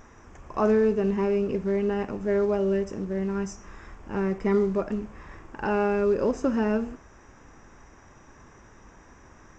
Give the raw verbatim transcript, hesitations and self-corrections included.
other than having a very nice, very well lit and very nice uh, camera button. Uh, we also have